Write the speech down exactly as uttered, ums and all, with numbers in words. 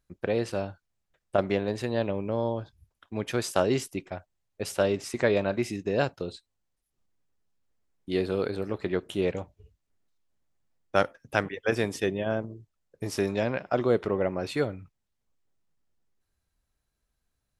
empresa. También le enseñan a uno mucho estadística, estadística y análisis de datos. Y eso, eso es lo que yo quiero. Ta- También les enseñan, enseñan algo de programación.